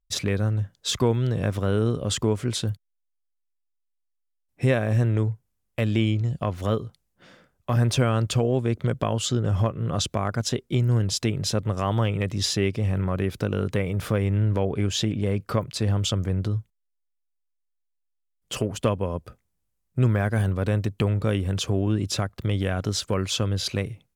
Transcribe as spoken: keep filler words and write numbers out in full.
sletterne, skummende af vrede og skuffelse. Her er han nu, alene og vred, og han tørrer en tåre væk med bagsiden af hånden og sparker til endnu en sten, så den rammer en af de sække, han måtte efterlade dagen forinden, hvor Euselia ikke kom til ham som ventet. Tro stopper op. Nu mærker han, hvordan det dunker i hans hoved i takt med hjertets voldsomme slag.